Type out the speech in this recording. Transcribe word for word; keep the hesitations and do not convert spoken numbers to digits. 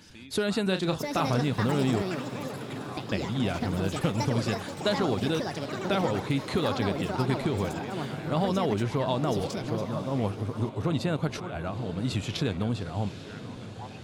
虽然现在这个大环境很多人有美意啊什么的这种东西，但是我觉得待会儿我可以 Q 到这个点，都可以 Q 回来。然后那我就说哦，那我说那我我说我说你现在快出来，然后我们一起去吃点东西，然后